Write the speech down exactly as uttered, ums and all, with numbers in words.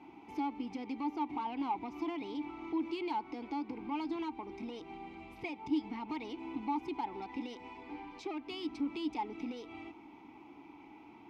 विजय दिवस पालन अवसर में पुटिन अत्यंत दुर्बल जना पड़ुथिले। से ठीक भाव में बसी पारु नथिले, छोटे छोटे चलुथिले।